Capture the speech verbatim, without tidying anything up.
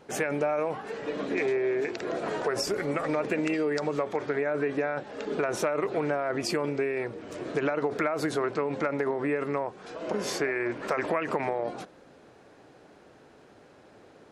Se han dado, eh, pues no, no ha tenido, digamos, la oportunidad de ya lanzar una visión de, de largo plazo y sobre todo un plan de gobierno, pues eh, tal cual como